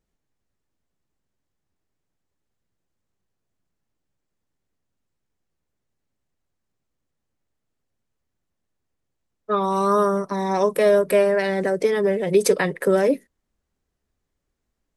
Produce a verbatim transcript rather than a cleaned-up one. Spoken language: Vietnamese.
Ờ, ờ, ok ok, vậy là đầu tiên là mình phải đi chụp ảnh cưới.